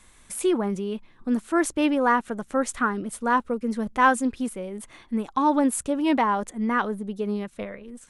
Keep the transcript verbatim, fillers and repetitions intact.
See, Wendy, when the first baby laughed for the first time, its laugh broke into a thousand pieces, and they all went skipping about, and that was the beginning of fairies.